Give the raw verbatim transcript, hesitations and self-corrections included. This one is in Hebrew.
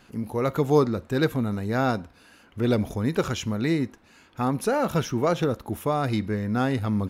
עם כל הכבוד לטלפון הנייד ולמכונית החשמלית, ההמצאה החשובה של התקופה היא בעיניי המגנומטר.